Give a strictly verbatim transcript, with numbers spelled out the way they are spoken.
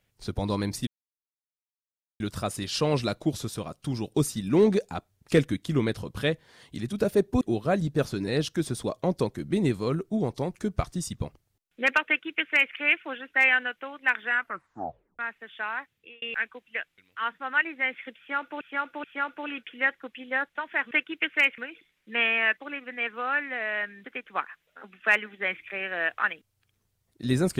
Cependant, même si le tracé change, la course sera toujours aussi longue, à quelques kilomètres près. Il est tout à fait possible au rallye Perce-Neige, que ce soit en tant que bénévole ou en tant que participant. N'importe qui peut s'inscrire, il faut juste aller en auto, de l'argent pour assez cher et un copilote. En ce moment, les inscriptions pour, pour, pour les pilotes, copilotes sont fermées. N'importe qui peut s'inscrire, mais pour les bénévoles, euh, tout est ouvert. Vous pouvez aller vous inscrire euh, en ligne. Les inscriptions